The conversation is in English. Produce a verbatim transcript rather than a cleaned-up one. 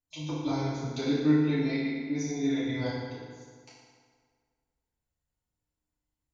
to the plan to deliberately make increasingly radioactive.